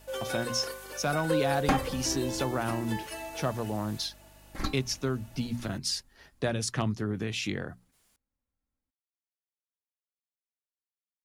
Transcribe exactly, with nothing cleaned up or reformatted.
offense. It's not only adding pieces around Trevor Lawrence, it's their defense that has come through this year.